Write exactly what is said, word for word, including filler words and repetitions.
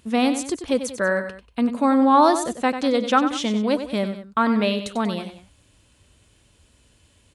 Vance to Pittsburgh, and Cornwallis effected a junction with him on May twentieth.